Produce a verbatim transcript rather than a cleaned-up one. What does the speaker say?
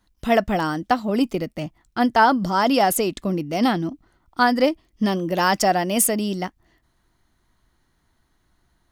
ಫಳಫಳ ಅಂತ ಹೊಳಿತಿರತ್ತೆ ಅಂತ ಭಾರೀ ಆಸೆ ಇಟ್ಕೊಂಡಿದ್ದೆ ನಾನು. ಆದ್ರೆ ನನ್ ಗ್ರಾಚಾರನೇ ಸರಿಯಿಲ್ಲ.